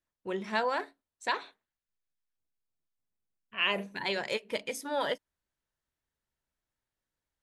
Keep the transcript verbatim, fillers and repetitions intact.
والهوا. صح. عارفة، أيوة، إيه ك- اسمه.